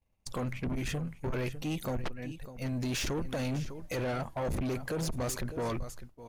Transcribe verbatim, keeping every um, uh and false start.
contributions were a key component in the Showtime era of Lakers basketball.